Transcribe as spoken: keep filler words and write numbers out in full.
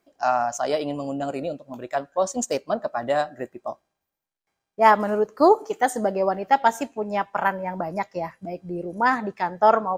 uh, saya ingin mengundang Rini untuk memberikan closing statement kepada Great People. Ya, menurutku kita sebagai wanita pasti punya peran yang banyak ya, baik di rumah, di kantor, maupun